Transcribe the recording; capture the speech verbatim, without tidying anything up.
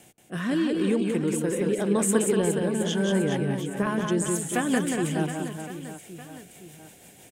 هل يمكن أستاذ إلي أن نصل إلى درجة يعني تعجز فعلا فيها